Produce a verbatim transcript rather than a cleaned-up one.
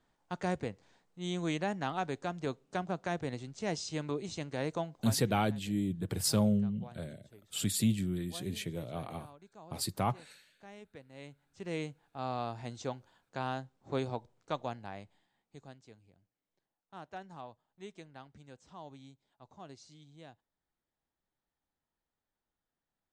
Ansiedade, depressão, é, suicídio, ele, ele chega a, a, a citar.